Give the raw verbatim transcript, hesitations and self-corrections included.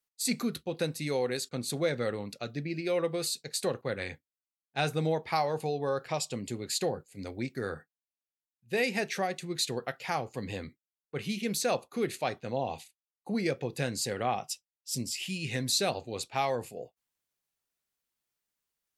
sicut potentioris consueverunt ad debilioribus extorquere, as the more powerful were accustomed to extort from the weaker. They had tried to extort a cow from him, but he himself could fight them off, quia potens erat, since he himself was powerful.